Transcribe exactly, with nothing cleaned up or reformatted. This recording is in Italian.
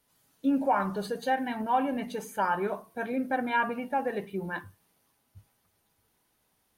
In quanto secerne un olio necessario per l'impermeabilità delle piume.